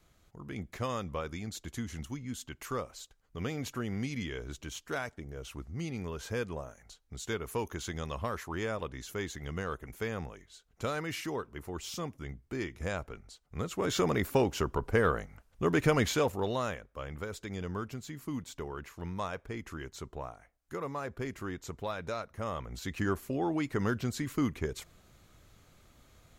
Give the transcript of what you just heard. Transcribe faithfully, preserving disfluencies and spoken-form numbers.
We're being conned by the institutions we used to trust. The mainstream media is distracting us with meaningless headlines instead of focusing on the harsh realities facing American families. Time is short before something big happens, and that's why so many folks are preparing. They're becoming self-reliant by investing in emergency food storage from My Patriot Supply. Go to my patriot supply dot com and secure four-week emergency food kits.